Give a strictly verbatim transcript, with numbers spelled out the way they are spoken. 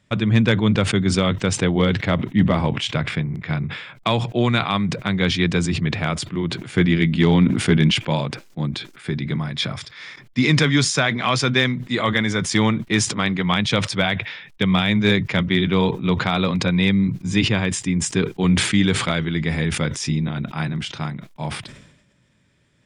hat im Hintergrund dafür gesorgt, dass der World Cup überhaupt stattfinden kann. Auch ohne Amt engagiert er sich mit Herzblut für die Region, für den Sport und für die Gemeinschaft. Die Interviews zeigen außerdem, die Organisation ist ein Gemeinschaftswerk, Gemeinde, Cabildo, lokale Unternehmen, Sicherheitsdienste und viele freiwillige Helfer ziehen an einem Strang oft.